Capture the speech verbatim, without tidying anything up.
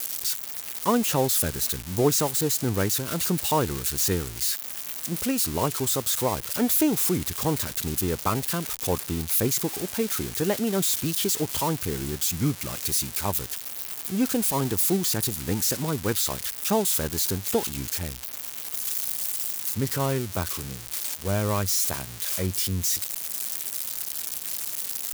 I'm Charles Featherstone, voice artist, narrator and compiler of the series. Please like or subscribe, and feel free to contact me via Bandcamp, Podbean, Facebook or Patreon to let me know speeches or time periods you'd like to see covered. You can find a full set of links at my website, charles featherstone dot U K. Mikhail Bakunin, Where I Stand, eighteen sixty.